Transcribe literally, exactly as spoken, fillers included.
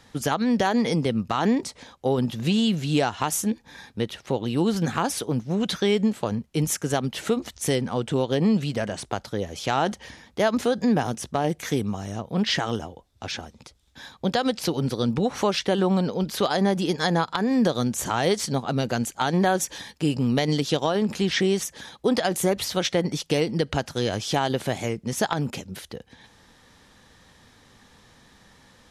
Zusammen dann in dem Band und Wie wir hassen, mit furiosen Hass- und Wutreden von insgesamt fünfzehn Autorinnen, Wieder das Patriarchat, der am vierten März bei Kremeyer und Scherlau erscheint. Und damit zu unseren Buchvorstellungen und zu einer, die in einer anderen Zeit noch einmal ganz anders gegen männliche Rollenklischees und als selbstverständlich geltende patriarchale Verhältnisse ankämpfte.